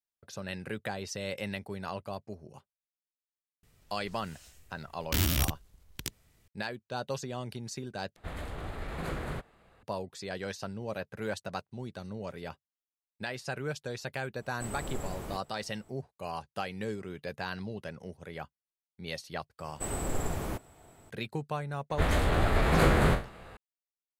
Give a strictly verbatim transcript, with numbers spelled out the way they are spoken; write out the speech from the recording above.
Laaksonen rykäisee ennen kuin alkaa puhua. Aivan, hän aloittaa. Näyttää tosiaankin siltä, että tapauksia, joissa nuoret ryöstävät muita nuoria. Näissä ryöstöissä käytetään väkivaltaa tai sen uhkaa tai nöyryytetään muuten uhria, mies jatkaa. Riku painaa paussia.